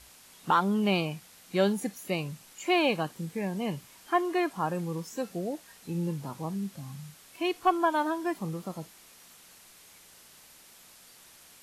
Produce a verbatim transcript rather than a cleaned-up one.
막내, 연습생, 최애 같은 표현은 한글 발음으로 쓰고 읽는다고 합니다. 케이팝만한 한글 전도사가